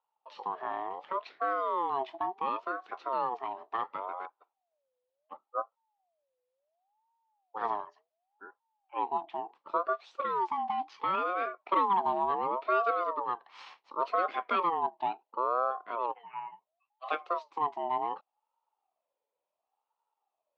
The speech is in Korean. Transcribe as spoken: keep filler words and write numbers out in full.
지도는 삼천 초반대에서 사천 원 사이 왔다 갔다 한다. 맞아 맞아. 그리고 좀 고급 시장에서 지나가는 그쪽으로 넘어가면 편의점에서도 막 오천 원 가까이 되는 것도 있고, 아니면 닥터시티나 등등은